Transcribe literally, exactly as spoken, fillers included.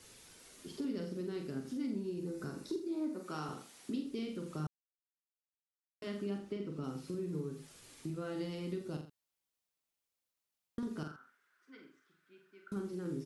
一人で遊べないから常になんか来てとか見てとか早くやってとかそういうのを言われるからなんか常に付きっきりっていう感じなんです。